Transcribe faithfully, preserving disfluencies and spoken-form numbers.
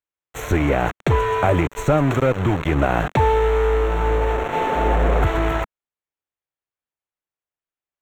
Александра Дугина.